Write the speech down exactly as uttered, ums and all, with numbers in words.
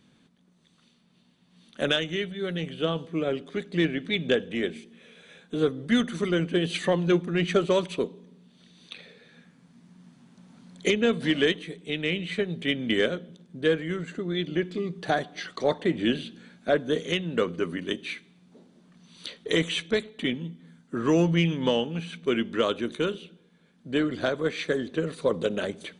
And I gave you an example, I'll quickly repeat that, dears. It's a beautiful example, it's from the Upanishads also. In a village in ancient India, there used to be little thatched cottages at the end of the village, expecting roaming monks, paribrajakas, they will have a shelter for the night.